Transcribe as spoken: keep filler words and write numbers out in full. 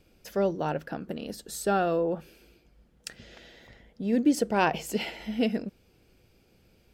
for a lot of companies. So you'd be surprised.